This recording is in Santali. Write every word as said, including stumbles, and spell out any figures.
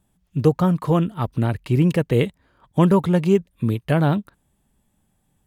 ᱫᱳᱠᱟᱱ ᱠᱷᱚᱱ ᱟᱯᱱᱟᱨ ᱠᱤᱨᱤᱧ ᱠᱟᱛᱮ ᱚᱰᱚᱠ ᱞᱟᱹᱜᱤᱫ ᱢᱤᱫ ᱴᱟᱲᱟᱝ